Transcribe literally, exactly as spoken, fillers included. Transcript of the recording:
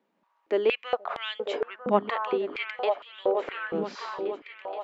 The Labour crunch reportedly did it no favors.